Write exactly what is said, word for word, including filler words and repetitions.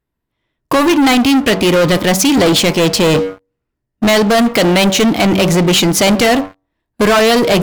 Covid nineteen પ્રતિરોધક રસી લઈ શકે છે. Melbourne convention and exhibition centre, royal